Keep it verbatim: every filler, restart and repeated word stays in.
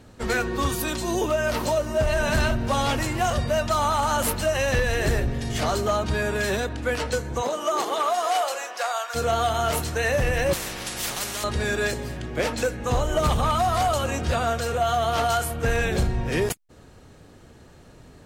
वे तुसी बूहे खोले पानिया दे वास्ते शाला मेरे पिंड तो लाहौर जान रास्ते शाला मेरे पिंड तो लाहौर जान रास्ते।